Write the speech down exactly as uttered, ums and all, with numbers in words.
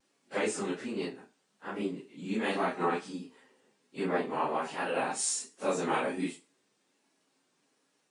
based on opinion. I mean, you may like Nike, you may might like Adidas, doesn't matter who's